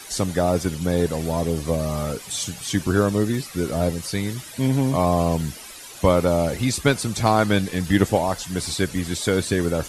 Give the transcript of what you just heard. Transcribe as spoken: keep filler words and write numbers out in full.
some guys that have made a lot of uh, su- superhero movies that I haven't seen. Mm-hmm. Um, but uh, he spent some time in, in beautiful Oxford, Mississippi. He's associated with our